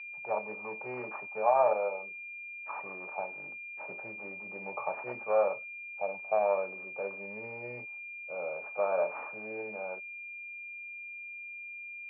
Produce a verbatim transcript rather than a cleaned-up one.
super développées et cetera, heu, c'est enfin, c'est plus des des démocraties, tu vois? Quand on prend, heu, les États-Unis, heu, je sais pas, la Chine, heu